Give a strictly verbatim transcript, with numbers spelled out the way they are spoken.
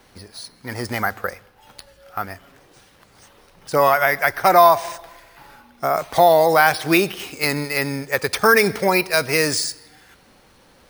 Jesus. In his name I pray. Amen. So I, I cut off uh, Paul last week in, in at the turning point of his